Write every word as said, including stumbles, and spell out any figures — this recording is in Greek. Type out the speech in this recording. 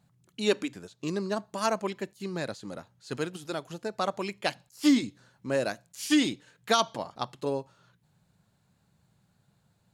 οι επίτηδες. Είναι μια πάρα πολύ κακή μέρα σήμερα. Σε περίπτωση που δεν ακούσατε, πάρα πολύ κακή μέρα. Τσι, κάπα από το